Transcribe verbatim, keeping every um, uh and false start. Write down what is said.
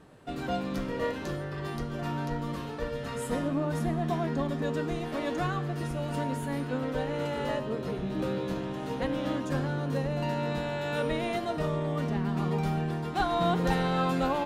Sailor boy, sailor boy, don't appeal to me, for you drowned fifty souls when you sank a red berry, and you drowned them in the low down, low down, low